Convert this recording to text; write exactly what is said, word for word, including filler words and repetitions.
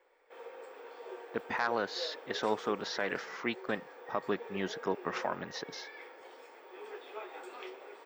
The palace is also the site of frequent public musical performances.